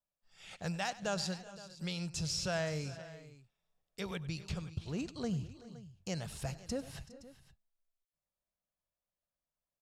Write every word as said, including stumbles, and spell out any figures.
And that doesn't mean to say it would be completely ineffective.